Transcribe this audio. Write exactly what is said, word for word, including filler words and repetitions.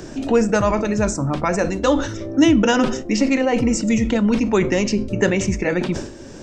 coisa da nova atualização, rapaziada. Então, lembrando, deixa aquele like nesse vídeo que é muito importante e também se inscreve aqui